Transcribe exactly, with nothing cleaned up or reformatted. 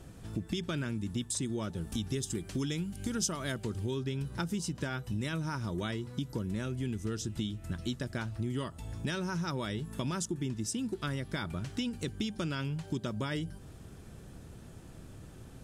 Upipa ng the Deep Sea Water i District Puling, Curaçao Airport Holding, a visita Nelha Hawaii i Cornell University na Ithaca, New York. Nelha Hawaii, pamasko twenty-five anya kaba, ting epipa ng kutabay